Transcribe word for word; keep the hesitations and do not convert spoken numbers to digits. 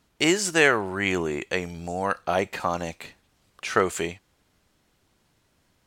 Is there really a more iconic trophy